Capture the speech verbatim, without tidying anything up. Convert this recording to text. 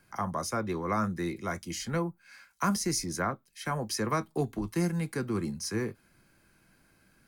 ambasadei Olandei la Chișinău, am sesizat și am observat o puternică dorință